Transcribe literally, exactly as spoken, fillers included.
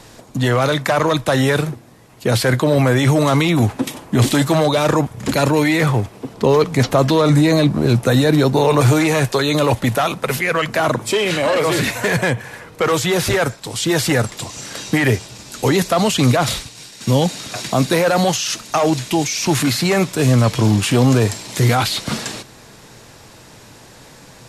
llevar el carro al taller que hacer como me dijo un amigo. Yo estoy como carro, carro viejo. Todo el que está todo el día en el, el taller, yo todos los días estoy en el hospital, prefiero el carro. Sí, mejor pero sí. sí. Pero sí es cierto, sí es cierto. Mire, hoy estamos sin gas, ¿no? Antes éramos autosuficientes en la producción de, de gas.